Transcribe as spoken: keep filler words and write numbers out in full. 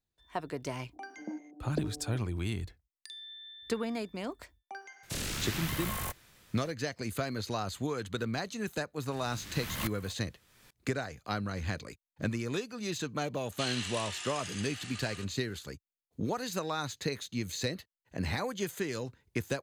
Have a good day. Party was totally weird. Do we need milk? Chicken for dinner? Not exactly famous last words, but imagine if that was the last text you ever sent. G'day, I'm Ray Hadley, and the illegal use of mobile phones whilst driving needs to be taken seriously. What is the last text you've sent, and how would you feel if that